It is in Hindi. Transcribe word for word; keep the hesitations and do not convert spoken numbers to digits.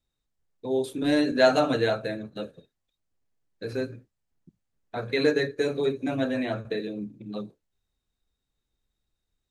तो उसमें ज्यादा मजे आते हैं, मतलब जैसे अकेले देखते हो तो इतने मजे नहीं आते जो मतलब।